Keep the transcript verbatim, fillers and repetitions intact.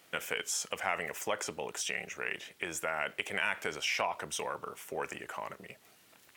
benefits of having a flexible exchange rate is that it can act as a shock absorber for the economy.